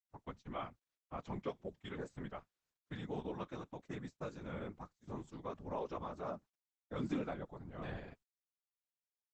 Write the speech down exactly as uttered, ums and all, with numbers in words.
바꿨지만 아, 전격 복귀를 했습니다. 그리고 놀랍게도 또 케이비스타즈는 박지 선수가 돌아오자마자 연승을 달렸거든요. 네.